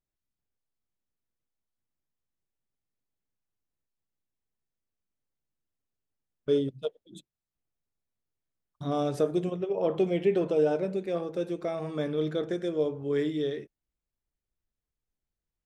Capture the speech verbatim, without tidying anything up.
भाई सब कुछ, हाँ सब कुछ मतलब ऑटोमेटेड होता जा रहा है, तो क्या होता है जो काम हम मैनुअल करते थे वो अब वही है।